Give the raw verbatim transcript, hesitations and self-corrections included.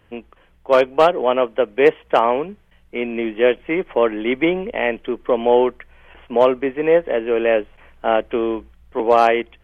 Coigbur, one of the best towns in New Jersey for living and to promote small business as well as uh, to provide